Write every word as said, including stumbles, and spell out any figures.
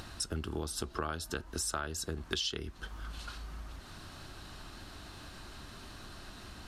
and was surprised at the size and the shape.